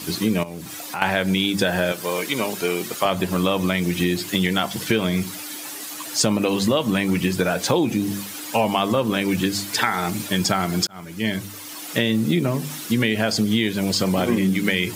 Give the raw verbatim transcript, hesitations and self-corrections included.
You know, I have needs. I have, uh, you know, the, the five different love languages, and you're not fulfilling some of those love languages that I told you are my love languages time and time and time again. And, you know, you may have some years in with somebody mm-hmm. and you may